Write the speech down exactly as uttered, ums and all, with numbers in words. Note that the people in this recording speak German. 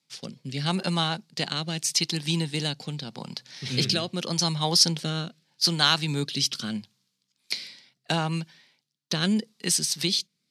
gefunden. Wir haben immer der Arbeitstitel wie eine Villa Kunterbunt. Mhm. Ich glaube, mit unserem Haus sind wir so nah wie möglich dran. Ähm, dann ist es wichtig,